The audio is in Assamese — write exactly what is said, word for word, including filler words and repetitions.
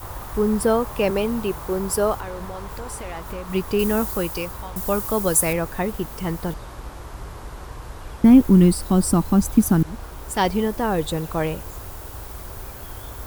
পুঞ্জ, কেমেন দ্বীপপুঞ্জ আৰু মণ্টচেৰাটে ব্ৰিটেইনৰ সৈতে সম্পৰ্ক বজাই ৰখাৰ সিদ্ধান্ত লয়। ঊনৈছশ ছষষ্ঠি চনত স্বাধীনতা অৰ্জন কৰে।